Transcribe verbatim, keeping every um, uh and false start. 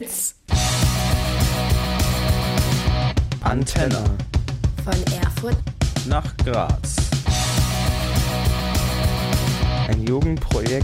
Antenne. Von Erfurt nach Graz. Ein Jugendprojekt